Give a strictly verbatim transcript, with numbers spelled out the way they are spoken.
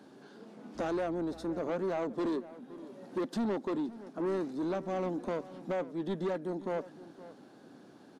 ताले आमे निश्चिंत भाव या उपरे एठी नकरी आमे जिल्लापाल बा पीडीडीआरडी